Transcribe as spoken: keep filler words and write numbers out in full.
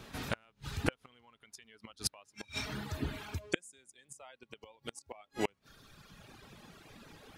Uh, definitely want to continue as much as possible. This is Inside the Development Squat with